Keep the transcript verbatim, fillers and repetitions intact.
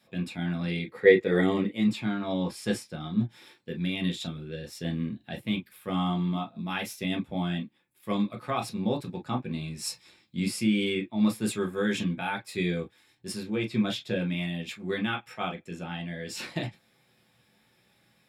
internally, create their own internal system that manage some of this. And I think from my standpoint, from across multiple companies, you see almost this reversion back to, this is way too much to manage. We're not product designers.